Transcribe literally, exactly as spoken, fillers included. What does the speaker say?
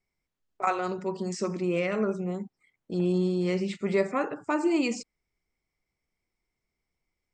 falando um pouquinho sobre elas, né? E a gente podia fa- fazer isso.